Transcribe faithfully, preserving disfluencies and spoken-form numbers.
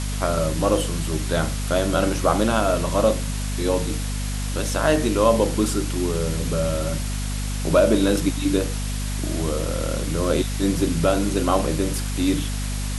ماراثونز وبتاع، فاهم؟ انا مش بعملها لغرض رياضي، بس عادي اللي هو ببسط وب... وبقابل ناس جديدة، واللي هو ايه، بننزل بنزل معاهم ايفنتس كتير.